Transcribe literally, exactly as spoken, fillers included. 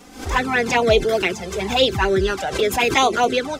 他突然将微博改成前黑，发文要转变赛道，告别莫